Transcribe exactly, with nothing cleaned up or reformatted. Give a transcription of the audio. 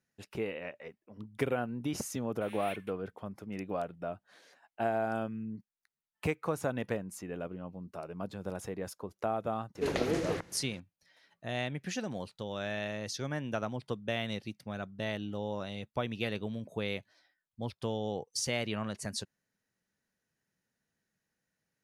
il che è, è un grandissimo traguardo per quanto mi riguarda. Um, che cosa ne pensi della prima puntata? Immagino te la sei riascoltata. Ti è sì. Eh, mi è piaciuto molto, eh, secondo me è andata molto bene, il ritmo era bello, e poi Michele comunque molto serio, no? Nel senso